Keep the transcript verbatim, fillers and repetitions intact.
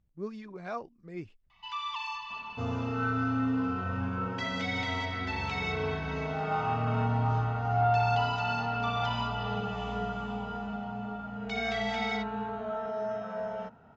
Will you help me?